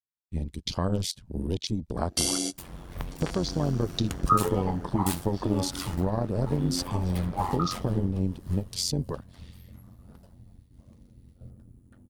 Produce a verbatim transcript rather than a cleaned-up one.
and guitarist Ritchie Blackmore. The first lineup of Deep Purple included vocalist Rod Evans and a bass player named Nick Simper.